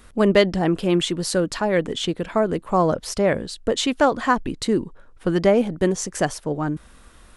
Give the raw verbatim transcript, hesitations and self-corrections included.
When bedtime came, she was so tired that she could hardly crawl upstairs, but she felt happy too, for the day had been a successful one.